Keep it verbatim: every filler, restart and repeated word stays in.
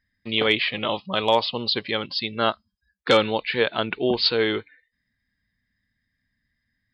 continuation of my last one, so if you haven't seen that, go and watch it. And also